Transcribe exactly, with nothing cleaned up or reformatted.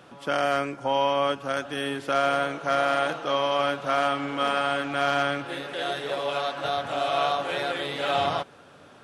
สังโฆชติสังฆาโตธัมมานัง